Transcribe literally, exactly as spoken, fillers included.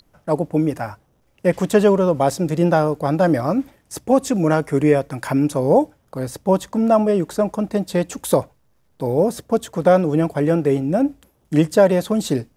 라고 봅니다. 예, 구체적으로 말씀드린다고 한다면 스포츠 문화 교류의 어떤 감소, 스포츠 꿈나무의 육성 콘텐츠의 축소, 또 스포츠 구단 운영 관련돼 있는 일자리의 손실,